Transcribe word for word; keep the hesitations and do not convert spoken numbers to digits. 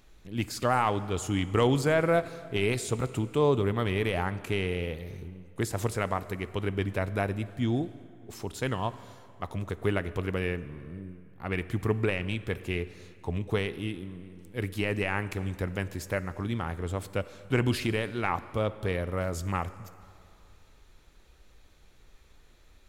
l'xCloud sui browser, e soprattutto dovremo avere anche, questa forse è la parte che potrebbe ritardare di più, o forse no, ma comunque quella che potrebbe avere più problemi, perché comunque richiede anche un intervento esterno a quello di Microsoft. Dovrebbe uscire l'app per smart